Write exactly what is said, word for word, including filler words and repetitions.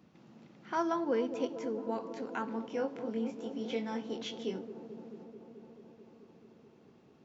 How Long Will IT Take to Walk to Ang Mo Kio Police Divisional H Q